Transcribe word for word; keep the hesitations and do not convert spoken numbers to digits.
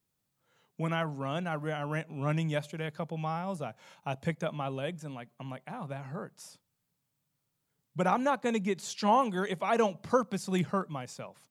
When I run, I, re- I ran running yesterday a couple miles. I, I picked up my legs and like I'm like, ow, that hurts. But I'm not going to get stronger if I don't purposely hurt myself.